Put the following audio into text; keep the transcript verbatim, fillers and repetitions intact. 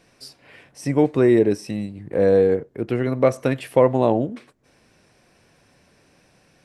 single player, assim. É, eu tô jogando bastante Fórmula Um.